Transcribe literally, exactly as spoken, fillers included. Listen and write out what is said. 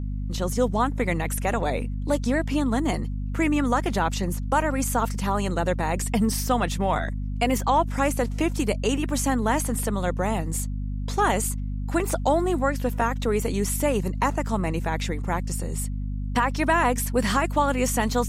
essentials you'll want for your next getaway, like European linen, premium luggage options, buttery soft Italian leather bags, and so much more. And is all priced at fifty to eighty percent less than similar brands. Plus, Quince only works with factories that use safe and ethical manufacturing practices. Pack your bags with high-quality essentials